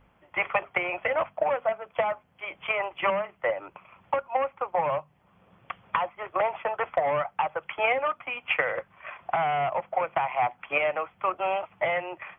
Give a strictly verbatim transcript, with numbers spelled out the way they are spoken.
different things. And, of course, as a child, she, she enjoys them. But most of all, as you mentioned before, as a piano teacher, uh, of course, I have piano students, and